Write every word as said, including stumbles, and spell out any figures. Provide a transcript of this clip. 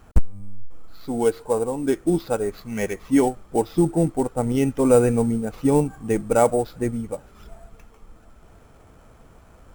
Su escuadrón de húsares mereció por su comportamiento la denominación de Bravos de Vivas.